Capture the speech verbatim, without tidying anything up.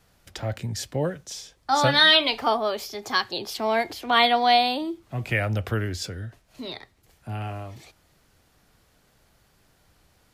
Talking Sports. Oh, Some... and I'm the co-host of Talking Sports, by the way. Okay, I'm the producer. Yeah. Um,